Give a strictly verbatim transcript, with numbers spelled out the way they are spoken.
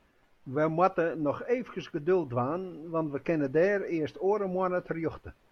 We moatte noch eefkes geduld dwaan, want we kinne dêr earst oare moanne terjochte.